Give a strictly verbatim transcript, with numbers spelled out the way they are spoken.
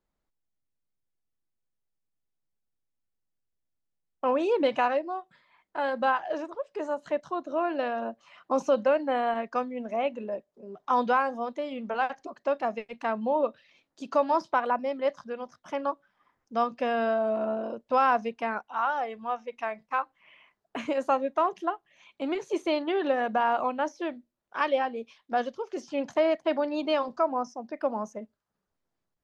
Oui, mais carrément. Euh, bah, je trouve que ça serait trop drôle. Euh, on se donne euh, comme une règle. On doit inventer une blague toc-toc avec un mot qui commence par la même lettre de notre prénom. Donc, euh, toi avec un A et moi avec un K. Ça te tente là? Et même si c'est nul, euh, bah, on assume. Allez, allez. Bah, je trouve que c'est une très, très bonne idée. On commence, on peut commencer.